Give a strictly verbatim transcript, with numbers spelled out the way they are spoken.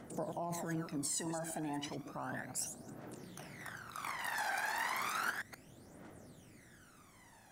for offering consumer financial products.